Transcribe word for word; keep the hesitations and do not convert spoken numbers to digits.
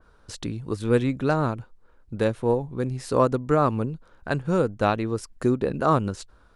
was very glad. Therefore, when he saw the Brahman and heard that he was good and honest,